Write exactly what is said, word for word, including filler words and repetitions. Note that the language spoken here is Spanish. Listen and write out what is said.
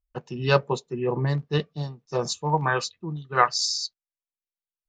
Partiría posteriormente en Transformers Universe.